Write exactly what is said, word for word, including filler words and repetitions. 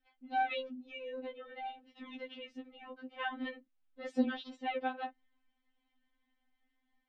knowing you and your name through the news of the Old Encounter. There's so much to say about that.